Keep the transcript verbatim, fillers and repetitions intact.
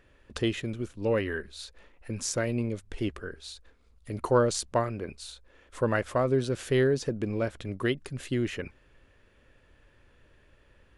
consultations with lawyers, and signing of papers, and correspondence, for my father's affairs had been left in great confusion.